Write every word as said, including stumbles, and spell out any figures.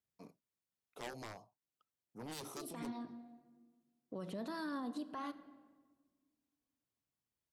高吗？容易喝一醉吗？般，我觉得一般。